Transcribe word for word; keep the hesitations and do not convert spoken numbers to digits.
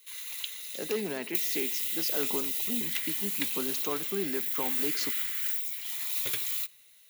In the United States, this Algonquian-speaking people historically lived from Lake Superior